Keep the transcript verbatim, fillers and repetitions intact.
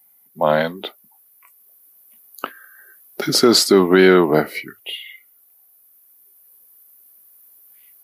mind. This is the real refuge.